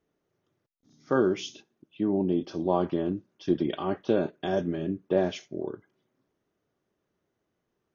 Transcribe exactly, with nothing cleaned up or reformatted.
First, you will need to log in to the Okta admin dashboard.